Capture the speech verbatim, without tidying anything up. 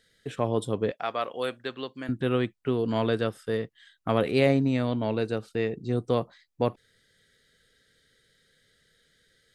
সহজ হবে। আবার ওয়েব ডেভেলপমেন্টেরও একটু নলেজ আছে, আবার এআই নিয়েও নলেজ আছে, যেহেতু